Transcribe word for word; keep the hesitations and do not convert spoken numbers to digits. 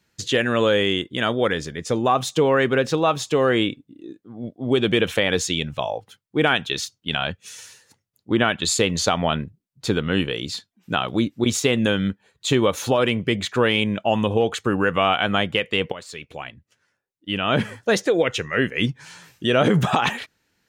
generally, you know, what is it? It's a love story, but it's a love story with a bit of fantasy involved. We don't just, you know, we don't just send someone to the movies. No, we, we send them to a floating big screen on the Hawkesbury River and they get there by seaplane. You know, they still watch a movie, you know, but